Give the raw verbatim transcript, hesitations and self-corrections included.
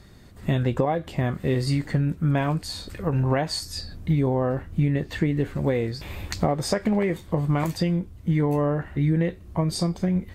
And the glide cam is you can mount or rest your unit three different ways. Uh, the second way of, of mounting your unit on something